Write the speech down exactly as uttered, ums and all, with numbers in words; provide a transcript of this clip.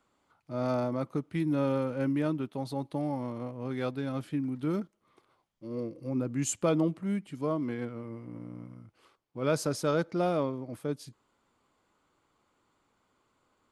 Euh, ma copine euh, aime bien de temps en temps euh, regarder un film ou deux. On on n'abuse pas non plus, tu vois, mais euh, voilà, ça s'arrête là, euh, en fait.